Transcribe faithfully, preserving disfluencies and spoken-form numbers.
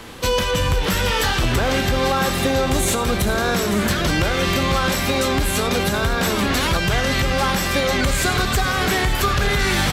American life in the summertime. American life in the summertime. American life in the summertime. It's for me.